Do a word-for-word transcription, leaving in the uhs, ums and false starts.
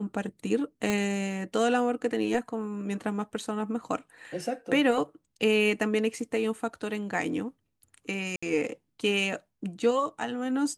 compartir eh, todo el amor que tenías con mientras más personas mejor. Exacto. Pero eh, también existe ahí un factor engaño, eh, que yo al menos